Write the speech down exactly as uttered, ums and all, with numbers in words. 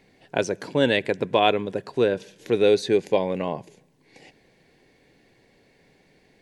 as a clinic at the bottom of the cliff for those who have fallen off.